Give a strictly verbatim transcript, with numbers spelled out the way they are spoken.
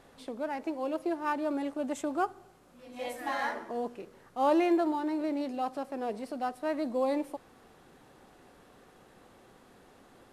Sugar, I think all of you had your milk with the sugar? Yes, ma'am. Okay. Early in the morning we need lots of energy, so that's why we go in for